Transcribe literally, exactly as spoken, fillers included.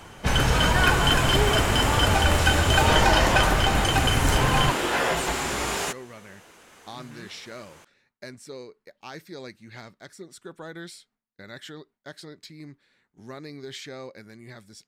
Showrunner on mm-hmm. this show. And so I feel like you have excellent scriptwriters, an extra excellent team running this show, and then you have this